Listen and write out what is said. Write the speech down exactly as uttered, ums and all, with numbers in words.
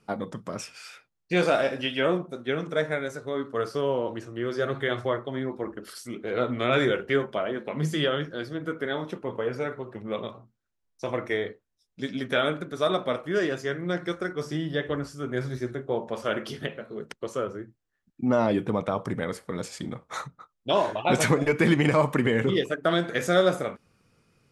Ah, no te pases. Sí, o sea, eh, yo, yo, era un- yo era un tryhard en ese juego y por eso mis amigos ya no querían jugar conmigo porque pues, era- no era divertido para ellos. Para mí sí, a mí, a mí sí me entretenía mucho, pero para ellos era porque, no, no. O sea, porque li- literalmente empezaba la partida y hacían una que otra cosilla y ya con eso tenía suficiente como para saber quién era, güey, cosas así. Nah, yo te mataba primero si fuera el asesino. No, ajá, Yo te, yo exactamente. te eliminaba Sí, primero. exactamente. Esa era la estrategia.